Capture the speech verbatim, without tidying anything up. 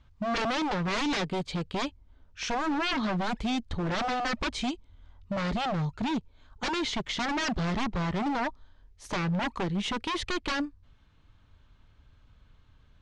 મને નવાઈ લાગે છે કે શું હું હવેથી થોડા મહિના પછી મારી નોકરી અને શિક્ષણના ભારે ભારણનો સામનો કરી શકીશ કે કેમ?